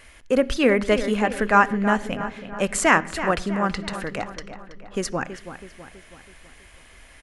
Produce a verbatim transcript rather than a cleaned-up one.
It appeared that he had forgotten nothing except what he wanted to forget, his wife.